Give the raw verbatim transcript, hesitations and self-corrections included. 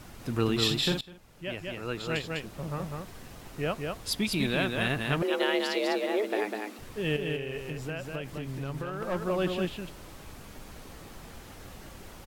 The relationship? Yeah, yeah, yeah relationship. Right, right. Uh-huh, uh-huh. Yep, yep. Speaking, Speaking of that, of that man, how many knives do you have in your back? back? Is, is that, is that like the number of relationships?